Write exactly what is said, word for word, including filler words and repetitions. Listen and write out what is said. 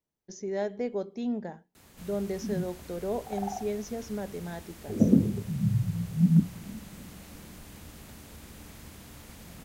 Universidad de Gotinga, donde se doctoró en ciencias matemáticas.